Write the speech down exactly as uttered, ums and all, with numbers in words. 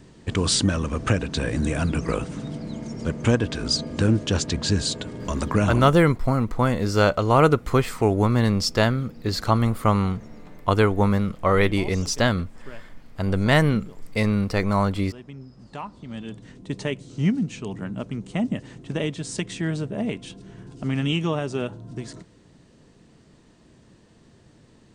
or smell of a predator in the undergrowth. But predators don't just exist on the ground. Another important point is that a lot of the push for women in STEM is coming from other women already in STEM. And the men in technology, they've been documented to take human children up in Kenya to the age of six years of age. I mean, an eagle has a... these